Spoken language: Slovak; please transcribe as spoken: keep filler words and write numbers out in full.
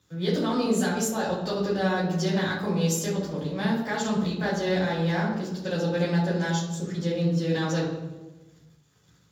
Je to veľmi závislé od toho teda, kde na akom mieste ho tvoríme. V každom prípade aj ja, keď to teda zoberiem na ten náš suchý devín, kde je naozaj